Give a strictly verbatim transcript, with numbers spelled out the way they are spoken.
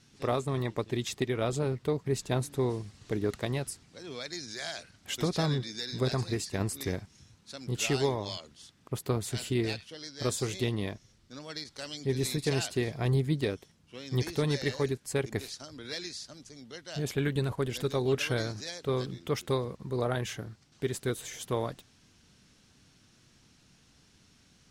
празднование по три-четыре раза, то христианству придет конец. Что там в этом христианстве? Ничего, просто сухие рассуждения. И в действительности они видят, никто не приходит в церковь. Если люди находят что-то лучшее, то то, что было раньше, перестает существовать.